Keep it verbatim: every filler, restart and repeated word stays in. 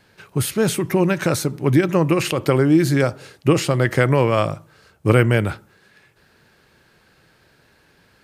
Sve su to neka se, odjednom došla televizija, došla neka nova vremena.